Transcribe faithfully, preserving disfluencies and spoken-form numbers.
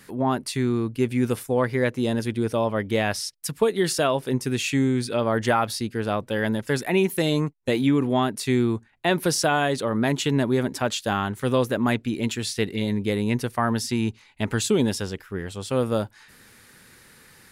want to give you the floor here at the end, as we do with all of our guests, to put yourself into the shoes of our job seekers out there. And if there's anything that you would want to emphasize or mention that we haven't touched on for those that might be interested in getting into pharmacy and pursuing this as a career. So sort of the